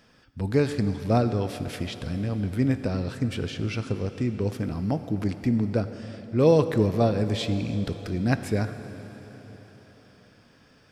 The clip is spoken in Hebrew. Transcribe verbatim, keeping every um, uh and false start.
בוגר חינוך ולדורף לפי שטיינר מבין את הערכים של השילוש החברתי באופן עמוק ובלתי מודע, לא כי הוא עבר איזושהי אינדוקטרינציה,